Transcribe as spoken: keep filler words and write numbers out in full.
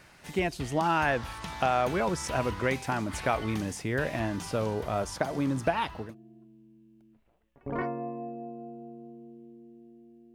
Answers Live. Uh, we always have a great time when Scott Weeman is here, and so uh, Scott Weeman's back. We're gonna